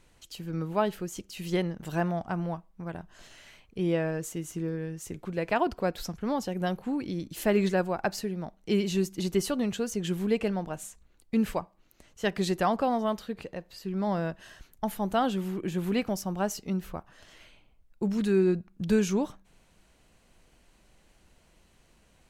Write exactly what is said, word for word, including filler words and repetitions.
Si tu veux me voir, il faut aussi que tu viennes vraiment à moi, voilà. Et euh, c'est, c'est, le, c'est le coup de la carotte, quoi, tout simplement. C'est-à-dire que d'un coup, il, il fallait que je la voie, absolument. Et je, j'étais sûre d'une chose, c'est que je voulais qu'elle m'embrasse, une fois. C'est-à-dire que j'étais encore dans un truc absolument euh, enfantin, je, je voulais qu'on s'embrasse une fois. Au bout de deux jours,